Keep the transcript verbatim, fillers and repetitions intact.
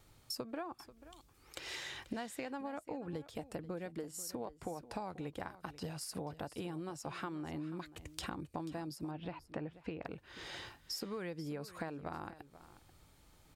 Så bra. Så bra. När sedan våra olikheter börjar bli så påtagliga att vi har svårt att enas och hamna i en maktkamp om vem som har rätt eller fel, så börjar vi ge oss själva